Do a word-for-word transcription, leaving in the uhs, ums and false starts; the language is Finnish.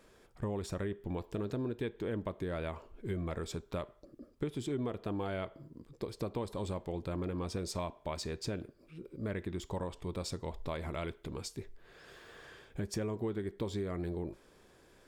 roolissa riippumatta. No tämmöinen tietty empatia ja ymmärrys, että pystyisi ymmärtämään ja sitä toista osapuolta ja menemään sen saappaisiin, että sen merkitys korostuu tässä kohtaa ihan älyttömästi. Että siellä on kuitenkin tosiaan niin kuin